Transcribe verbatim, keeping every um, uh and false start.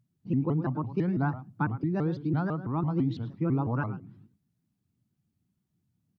cincuenta por ciento la partida destinada al programa de inserción laboral.